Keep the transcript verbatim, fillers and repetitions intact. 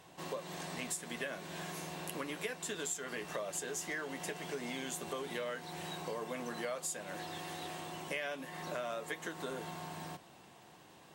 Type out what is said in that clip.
what needs to be done. When you get to the survey process, here we typically use the Boatyard or Windward Yacht Center. And uh, Victor, the